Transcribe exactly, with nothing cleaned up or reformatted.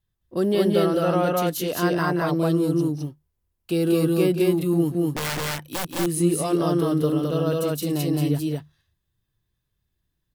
onye ndọrọndọrọ ọchịchị a na-akwanyere ùgwù kere òkè dị ukwuu n'ịkpụzi ọnọdụ ndọrọndọrọ ọchịchị Naịjirịa.